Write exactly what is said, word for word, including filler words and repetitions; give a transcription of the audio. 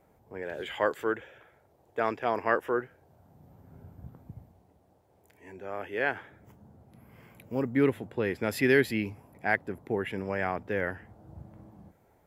Look at that, there's Hartford, downtown Hartford. And uh, yeah, what a beautiful place. Now see, there's the active portion way out there.